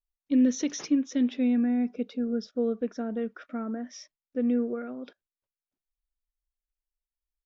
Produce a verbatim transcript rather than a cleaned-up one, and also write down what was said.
In the sixteenth century, America too was full of exotic promise: the New World.